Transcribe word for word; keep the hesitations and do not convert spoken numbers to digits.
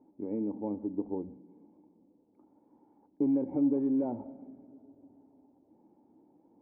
يعين إخوان في الدخول. إن الحمد لله